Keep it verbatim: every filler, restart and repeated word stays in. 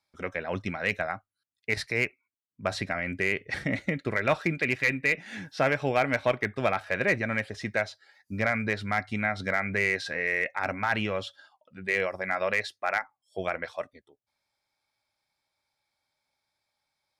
creo que en la última década, es que básicamente tu reloj inteligente sabe jugar mejor que tú al ajedrez. Ya no necesitas grandes máquinas, grandes eh, armarios de ordenadores para jugar mejor que tú.